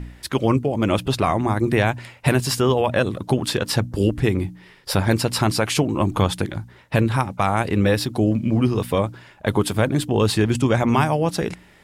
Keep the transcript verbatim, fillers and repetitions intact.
rundbord, men også på slagmarken, det er, han er til stede overalt og god til at tage brugpenge. Så han tager transaktionsomkostninger. Han har bare en masse gode muligheder for at gå til forhandlingsbordet og sige, hvis du vil have mig overtalt,